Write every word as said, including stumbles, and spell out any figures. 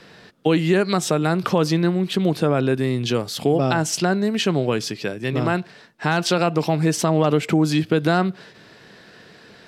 با یه مثلا کازینمون که متولد اینجاست خب با. اصلا نمیشه مقایسه کرد. یعنی با. من هر چقدر بخوام حسمو براش توضیح بدم